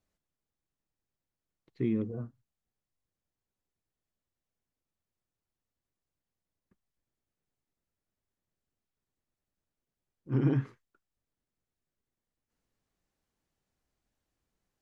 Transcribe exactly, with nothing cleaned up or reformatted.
Sí, o sea,